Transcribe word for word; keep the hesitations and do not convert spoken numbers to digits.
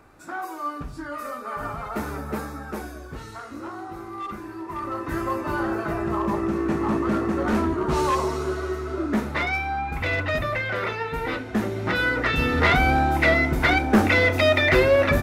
Tell them children I, I know you wanna be a man. I'm a man.